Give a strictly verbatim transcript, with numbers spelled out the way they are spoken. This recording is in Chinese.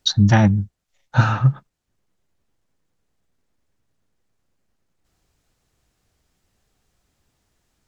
存在的。